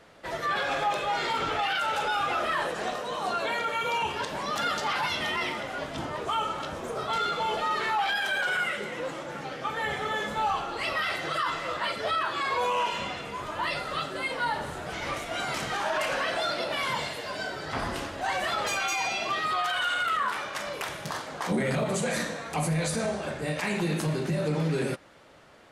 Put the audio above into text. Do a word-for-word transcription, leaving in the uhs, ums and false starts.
Oké, help ons weg. Af en herstel. Het einde van de derde ronde.